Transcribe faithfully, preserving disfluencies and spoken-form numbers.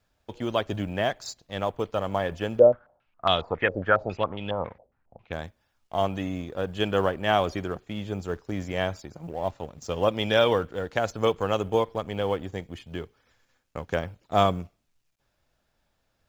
you would like to do next, and I'll put that on my agenda. Uh, so if you have suggestions, let me know. Okay. On the agenda right now is either Ephesians or Ecclesiastes. I'm waffling. So let me know, or, or cast a vote for another book. Let me know what you think we should do. Okay. Um,